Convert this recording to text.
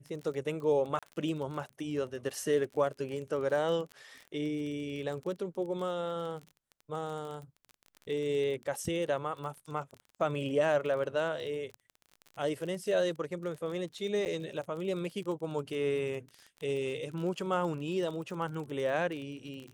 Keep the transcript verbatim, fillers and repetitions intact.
Siento que tengo más primos, más tíos de tercer, cuarto y quinto grado y la encuentro un poco más, más eh, casera, más, más, más familiar, la verdad. Eh, a diferencia de, por ejemplo, mi familia en Chile, en, la familia en México como que eh, es mucho más unida, mucho más nuclear y, y,